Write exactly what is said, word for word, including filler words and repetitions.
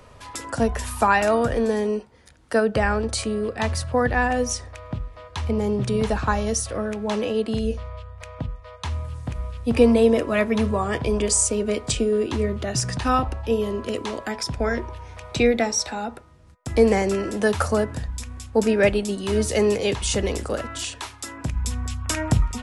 click File, and then go down to Export As, and then do the highest or one eighty. You can name it whatever you want and just save it to your desktop, and it will export to your desktop, and then the clip will be ready to use and it shouldn't glitch.